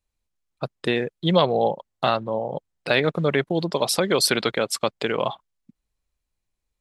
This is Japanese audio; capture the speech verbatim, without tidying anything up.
あって、今も、あの、大学のレポートとか作業するときは使ってるわ。